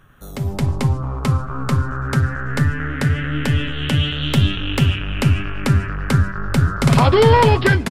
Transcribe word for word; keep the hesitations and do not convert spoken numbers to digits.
波動拳